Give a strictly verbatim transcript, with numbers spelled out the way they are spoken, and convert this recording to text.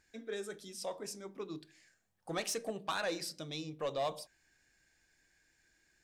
empresa aqui só com esse meu produto. Como é que você compara isso também em ProDops?